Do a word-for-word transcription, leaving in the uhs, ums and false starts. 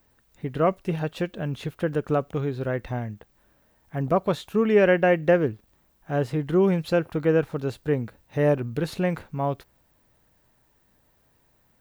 He dropped the hatchet and shifted the club to his right hand. And Buck was truly a red-eyed devil, as he drew himself together for the spring, hair bristling, mouth